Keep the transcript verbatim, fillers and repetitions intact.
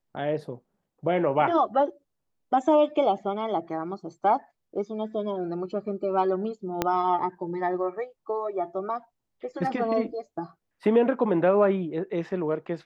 a eso. Bueno, va. No, va, vas a ver que la zona en la que vamos a estar es una zona donde mucha gente va a lo mismo, va a comer algo rico y a tomar. Es una Es que zona de sí, fiesta. sí me han recomendado ahí e- ese lugar que es